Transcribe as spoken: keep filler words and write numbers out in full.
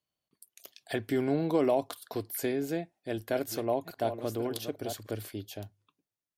È il più lungo loch scozzese e il terzo loch d'acqua dolce per superficie.